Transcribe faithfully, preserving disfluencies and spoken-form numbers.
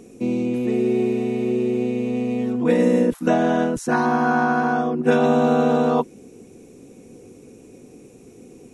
Filled with the sound of